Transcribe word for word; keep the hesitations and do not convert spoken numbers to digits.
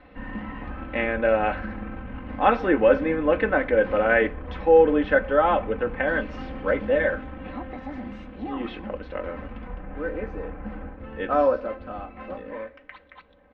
And uh, honestly, wasn't even looking that good, but I totally checked her out with her parents right there. I hope this isn't steel. You should probably start over. Where is it? It's, oh, it's up top. Okay. Yeah.